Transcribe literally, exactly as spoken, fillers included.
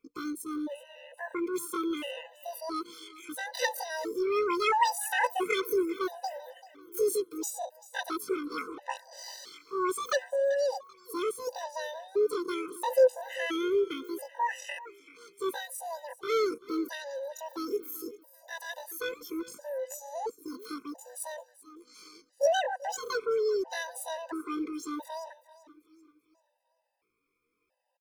担心很多事嘛，就是好像看起来以为我要为小子画自己画的，其实不是，大家错了吧？我是在呼吁详细的人理解到设计图行把自己过好，就算是有爱跟家人住在一起，大家的相处品质也才会提升。因为我不是在呼吁单身不婚不生子。